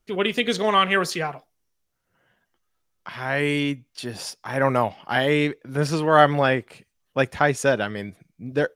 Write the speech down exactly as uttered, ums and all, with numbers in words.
What do you think is going on here with Seattle? I just, I don't know. I, this is where I'm like, like Ty said, I mean, they're,